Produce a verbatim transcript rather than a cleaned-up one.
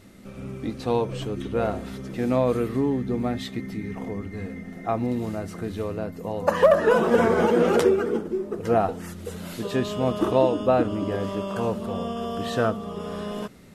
بیتاب شد رفت کنار رود و مشک تیر خورده. عمومون از خجالت آه رفت. به چشمات خواب بر میگرده کاکا. به شب